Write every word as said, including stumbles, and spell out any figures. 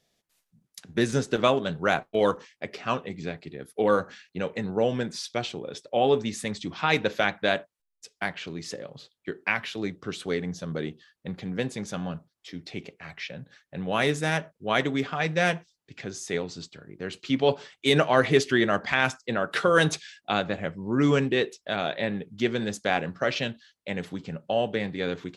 business development rep or account executive or, you know, enrollment specialist, all of these things to hide the fact that it's actually sales. You're actually persuading somebody and convincing someone to take action. And why is that? Why do we hide that? Because sales is dirty. There's people in our history, in our past, in our current, uh, that have ruined it uh, and given this bad impression. And if we can all band together, if we